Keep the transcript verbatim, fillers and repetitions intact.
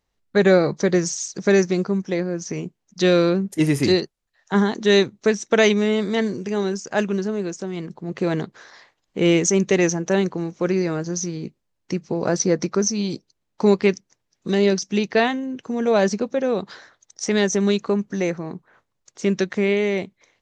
Pero, pero es, pero es bien complejo, sí. Yo, Sí, sí, yo, sí. ajá, yo, pues por ahí me, me han, digamos, algunos amigos también, como que bueno, eh, se interesan también como por idiomas así, tipo asiáticos y como que medio explican como lo básico, pero se me hace muy complejo. Siento que